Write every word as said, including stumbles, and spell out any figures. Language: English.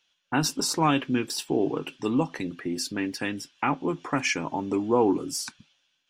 As the slide moves forward, the locking piece maintains outward pressure on the rollers.